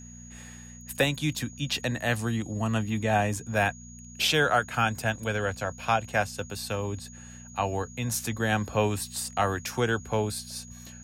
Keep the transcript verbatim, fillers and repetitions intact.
Thank you to each and every one of you guys that share our content, whether it's our podcast episodes, our Instagram posts, our Twitter posts.